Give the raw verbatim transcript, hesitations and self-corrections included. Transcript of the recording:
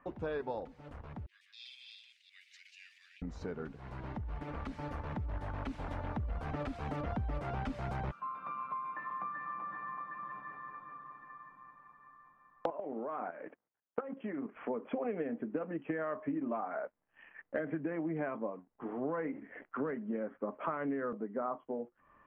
table considered. All right. Thank you for tuning in to W K R P Live. And today we have a great, great guest, a pioneer of the gospel,